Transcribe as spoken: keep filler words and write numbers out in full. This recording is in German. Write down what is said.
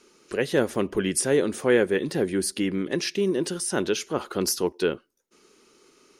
Sprecher von Polizei und Feuerwehr Interviews geben, entstehen interessante Sprachkonstrukte.